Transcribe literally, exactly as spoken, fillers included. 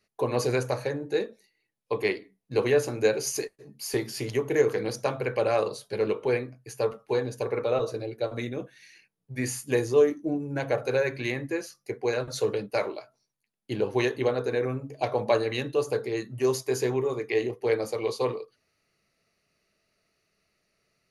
conoces a esta gente, ok, lo voy a ascender. Si, si, si yo creo que no están preparados, pero lo pueden estar, pueden estar preparados en el camino, les doy una cartera de clientes que puedan solventarla. Y, los voy a, y van a tener un acompañamiento hasta que yo esté seguro de que ellos pueden hacerlo solos.